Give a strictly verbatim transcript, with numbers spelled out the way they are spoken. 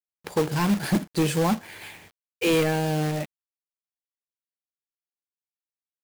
programme de juin. Et, euh,